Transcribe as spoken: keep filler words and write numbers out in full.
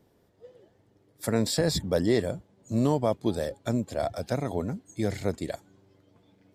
Francesc Bellera no va poder entrar a Tarragona i es retirà.